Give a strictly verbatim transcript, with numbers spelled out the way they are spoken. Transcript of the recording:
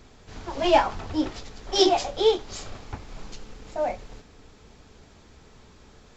Leo, eat. Eat. Eat. So wait.